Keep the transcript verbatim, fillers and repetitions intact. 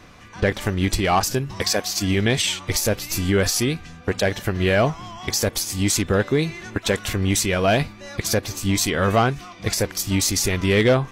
Protected from U T Austin, accepts to UMich, accepts to U S C, protected from Yale, accepts to U C Berkeley, rejected from U C L A, accepted to U C Irvine, accepted to U C San Diego,